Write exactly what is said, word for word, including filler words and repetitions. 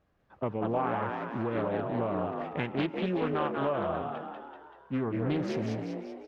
of a life well loved. And if you are not loved, you are missing